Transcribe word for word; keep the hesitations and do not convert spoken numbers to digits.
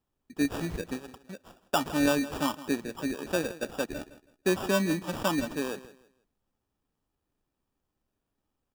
对对对对，上方腰以上，对对，它有一个有一个特点，这说明它上面是